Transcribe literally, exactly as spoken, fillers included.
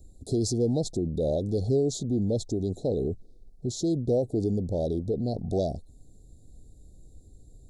In the case of a mustard dog, the hair should be mustard in color, a shade darker than the body but not black.